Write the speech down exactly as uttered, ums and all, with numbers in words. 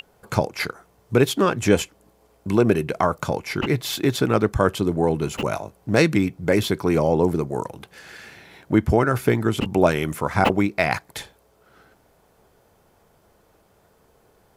culture. But it's not just limited to our culture. It's it's in other parts of the world as well, maybe basically all over the world. We point our fingers of blame for how we act.